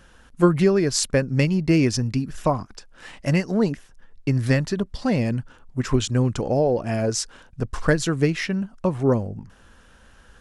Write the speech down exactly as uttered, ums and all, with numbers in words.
Virgilius spent many days in deep thought, and at length invented a plan which was known to all as the preservation of Rome.